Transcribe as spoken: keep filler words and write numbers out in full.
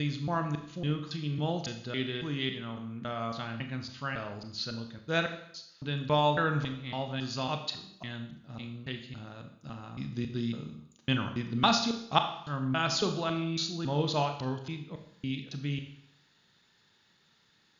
These form the nucleotidated uh, constraints and silicon that involve involving dissolved and uh, taking uh, uh, the the mineral. The master or massively most ought to be